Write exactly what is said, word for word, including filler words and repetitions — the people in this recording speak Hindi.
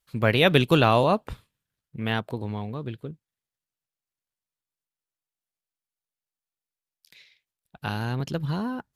बढ़िया, बिल्कुल आओ आप। मैं आपको घुमाऊंगा बिल्कुल। आ, मतलब हाँ,